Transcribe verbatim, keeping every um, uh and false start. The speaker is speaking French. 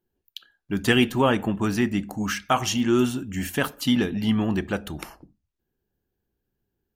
Le territoire est composé des couches argileuses du fertile limon des plateaux.